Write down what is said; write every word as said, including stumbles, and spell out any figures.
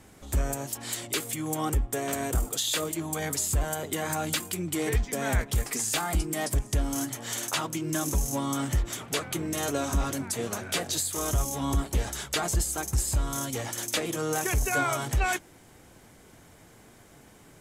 If you want it bad, I'm gonna show you where it's at. Yeah, how you can get it back. Yeah, cause I ain't never done. I'll be number one, working hella hard until I get just what I want. Yeah, rises like the sun, yeah, fatal like a gun.